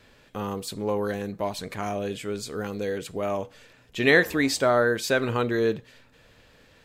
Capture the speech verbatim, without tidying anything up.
Um, some lower end. Boston College was around there as well. Generic three star, seven hundred.